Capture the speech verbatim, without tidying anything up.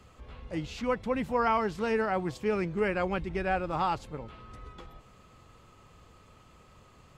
A short twenty-four hours later, I was feeling great. I wanted to get out of the hospital.